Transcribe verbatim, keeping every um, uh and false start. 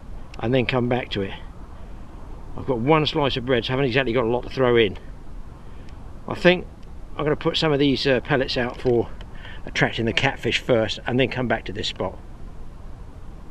and then come back to it. I've got one slice of bread, so I haven't exactly got a lot to throw in. I think I'm going to put some of these uh, pellets out for attracting the catfish first, and then come back to this spot.